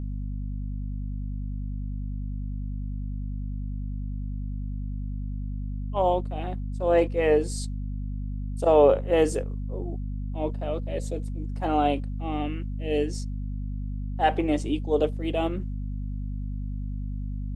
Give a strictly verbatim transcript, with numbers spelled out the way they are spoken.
Oh, okay. So like is so is okay, okay. So it's kind of like um is happiness equal to freedom?